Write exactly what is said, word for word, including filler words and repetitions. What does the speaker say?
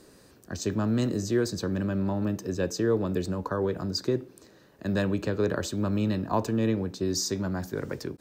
Our sigma min is zero since our minimum moment is at zero when there's no car weight on the skid. And then we calculate our sigma mean and alternating, which is sigma max divided by two.